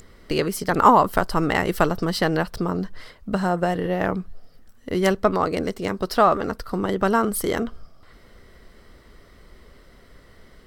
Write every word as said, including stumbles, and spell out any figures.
det vid sidan av för att ha med ifall att man känner att man behöver eh, hjälpa magen lite grann på traven att komma i balans igen.